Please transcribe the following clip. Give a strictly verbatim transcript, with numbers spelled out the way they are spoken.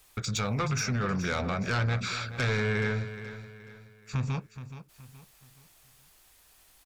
açacağını da düşünüyorum bir yandan. Yani ee...